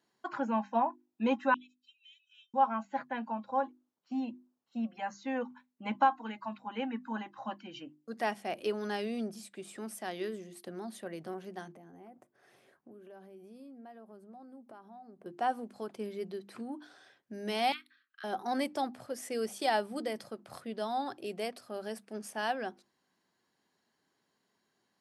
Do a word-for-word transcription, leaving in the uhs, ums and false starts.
D'autres enfants, mais tu arrives à avoir un certain contrôle qui, qui, bien sûr, n'est pas pour les contrôler, mais pour les protéger. Tout à fait. Et on a eu une discussion sérieuse, justement, sur les dangers d'Internet, où je leur ai dit, malheureusement, nous, parents, on ne peut pas vous protéger de tout, mais euh, en étant, pr- c'est aussi à vous d'être prudent et d'être responsable